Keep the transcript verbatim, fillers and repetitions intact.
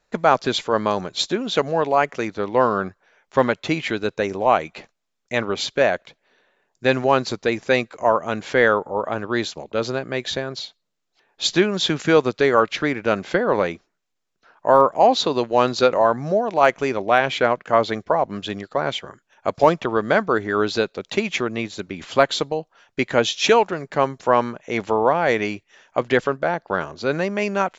Think about this for a moment. Students are more likely to learn from a teacher that they like and respect than ones that they think are unfair or unreasonable. Doesn't that make sense? Students who feel that they are treated unfairly are also the ones that are more likely to lash out, causing problems in your classroom. A point to remember here is that the teacher needs to be flexible because children come from a variety of different backgrounds, and they may not